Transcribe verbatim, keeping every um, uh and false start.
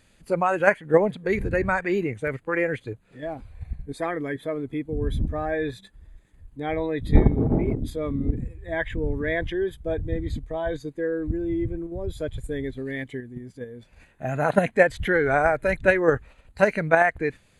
Somebody's actually growing some beef that they might be eating, so that was pretty interesting. Yeah, it sounded like some of the people were surprised not only to meet some actual ranchers, but maybe surprised that there really even was such a thing as a rancher these days. And I think that's true. I think they were taken back that